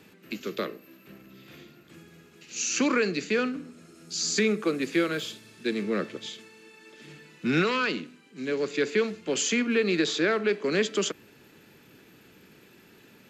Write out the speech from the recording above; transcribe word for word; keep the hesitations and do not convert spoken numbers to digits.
y total. Su rendición sin condiciones de ninguna clase. No hay negociación posible ni deseable con estos